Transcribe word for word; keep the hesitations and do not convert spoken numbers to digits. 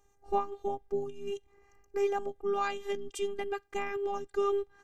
Hoang hồ bù duy. Đây là một loại hình chuyên đánh bắt cá mồi cơm